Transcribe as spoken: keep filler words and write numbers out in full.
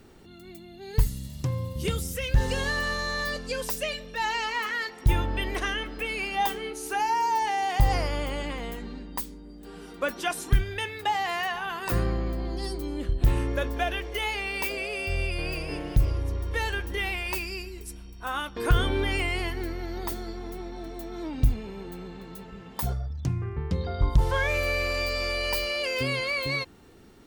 You seem good, you seem bad, you've been happy and sad. But just remember that better days, better days are coming. Free.